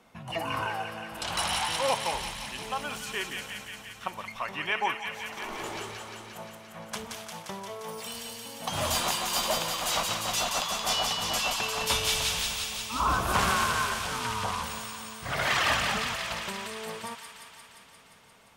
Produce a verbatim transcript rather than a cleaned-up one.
오호, 빛나는 셈이. 한번 확인해볼까?